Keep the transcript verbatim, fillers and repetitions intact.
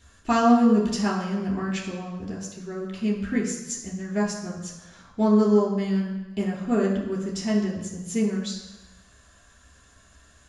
Following the battalion that marched along the dusty road came priests in their vestments, one little old man in a hood with attendants and singers.